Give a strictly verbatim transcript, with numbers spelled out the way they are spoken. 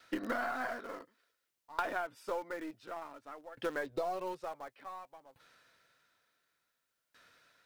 Man, I have so many jobs. I work at McDonald's. I'm a cop. I'm a